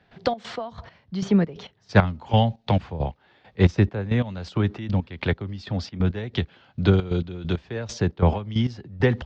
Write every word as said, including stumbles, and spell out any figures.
temps fort du CIMODEC. C'est un grand temps fort. Et cette année, on a souhaité, donc avec la commission CIMODEC, de, de, de faire cette remise dès le